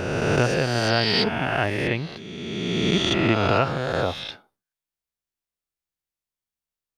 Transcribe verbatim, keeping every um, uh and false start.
dass er mit seinen Schuppen einfängt, gibt ihm Drachenkraft.